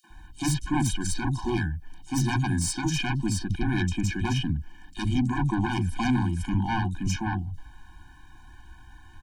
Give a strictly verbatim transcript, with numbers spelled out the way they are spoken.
His proofs were so clear, his evidence so sharply superior to tradition, that he broke away finally from all control.